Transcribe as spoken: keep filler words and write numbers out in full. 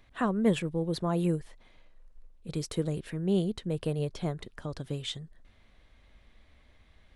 How miserable was my youth! It is too late for me to make any attempt at cultivation.